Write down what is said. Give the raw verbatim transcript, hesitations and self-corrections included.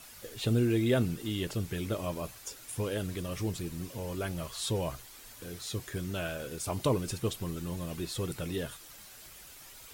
Kjenner du deg igjen i et sånt bilde av at for en generasjon siden og lenger så, så kunne samtale om disse spørsmålene noen ganger bli så detaljert